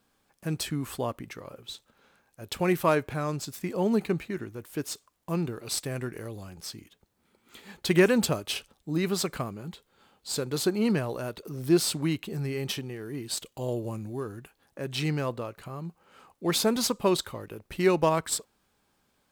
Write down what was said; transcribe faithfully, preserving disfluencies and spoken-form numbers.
and two floppy drives. At twenty-five pounds, it's the only computer that fits under a standard airline seat. To get in touch, leave us a comment, send us an email at thisweekintheancient-near-east, all one word, at gmail dot com, or send us a postcard at P O Box